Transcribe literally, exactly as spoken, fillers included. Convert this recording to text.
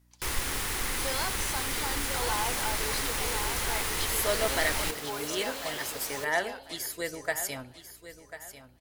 Solo para contribuir con la sociedad y su educación.